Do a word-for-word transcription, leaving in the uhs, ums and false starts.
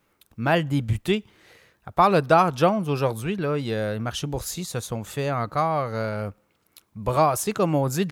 mal débuté. À part le Dow Jones aujourd'hui, là, il y a, les marchés boursiers se sont fait encore euh, brasser, comme on dit.